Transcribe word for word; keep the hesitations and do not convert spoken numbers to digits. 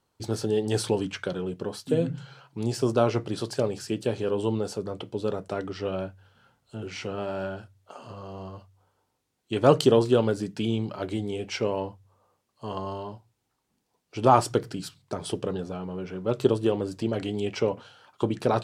sme sa neslovíčkarili proste. Mm. Mne sa zdá, že pri sociálnych sieťach je rozumné sa na to pozerať tak, že, že uh, je veľký rozdiel medzi tým, ak je niečo, uh, že dva aspekty tam sú pre mňa zaujímavé, že je veľký rozdiel medzi tým, ak je niečo akoby krátko